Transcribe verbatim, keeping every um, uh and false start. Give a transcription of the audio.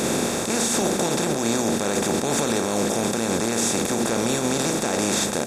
Isso contribuiu para que o povo alemão compreendesse que o caminho militarista